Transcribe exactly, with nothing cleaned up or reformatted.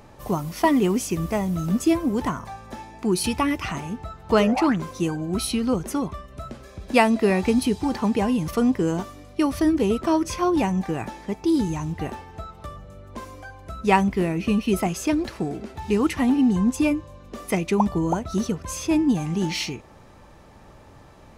广泛流行的民间舞蹈，不需搭台，观众也无需落座。秧歌根据不同表演风格，又分为高跷秧歌和地秧歌。秧歌孕育在乡土，流传于民间，在中国已有千年历史。